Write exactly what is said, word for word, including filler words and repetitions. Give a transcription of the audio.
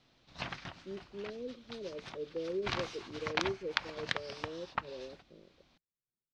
ایسلند هم از ادعای ضد ایرانی کشور دانمارک حمایت کرد.